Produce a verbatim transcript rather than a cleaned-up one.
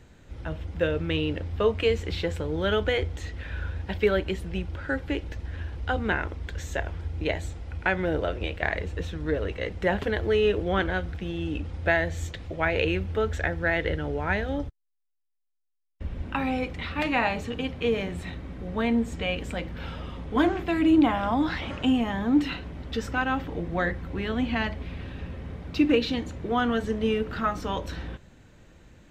of the main focus. It's just a little bit. I feel like it's the perfect amount. So yes, I'm really loving it, guys. It's really good. Definitely one of the best Y A books I read in a while. All right, hi guys. So it is Wednesday. It's like one thirty now and just got off work. We only had two patients. One was a new consult.